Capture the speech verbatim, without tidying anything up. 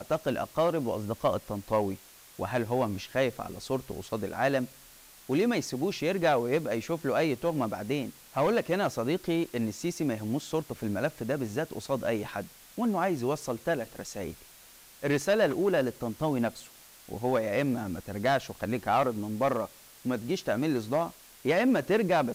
اعتقل أقارب وأصدقاء الطنطاوي، وهل هو مش خايف على صورته قصاد العالم؟ وليه ما يسيبوش يرجع ويبقى يشوف له أي تهمة بعدين؟ هقولك هنا يا صديقي إن السيسي ما يهموش صورته في الملف ده بالذات قصاد أي حد، وإنه عايز يوصل ثلاث رسائل. الرسالة الأولى للطنطاوي نفسه، وهو يا إما ما ترجعش وخليك عارض من بره وما تجيش تعمل لي صداع، يا إما ترجع